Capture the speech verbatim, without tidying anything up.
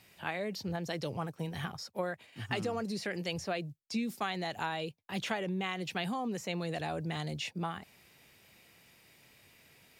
tired. Sometimes I don't want to clean the house or mm-hmm. I don't want to do certain things. So I do find that I, I try to manage my home the same way that I would manage mine.